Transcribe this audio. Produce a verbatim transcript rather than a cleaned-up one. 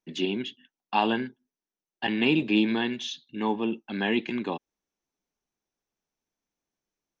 James Allen, and Neil Gaiman's novel American Gods.